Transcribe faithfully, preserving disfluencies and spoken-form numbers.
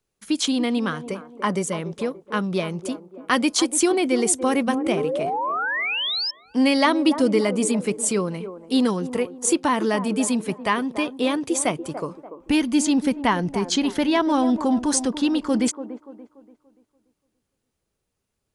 Officine animate, ad esempio, ambienti, ad eccezione delle spore batteriche. Nell'ambito della disinfezione, inoltre, si parla di disinfettante e antisettico. Per disinfettante ci riferiamo a un composto chimico descritto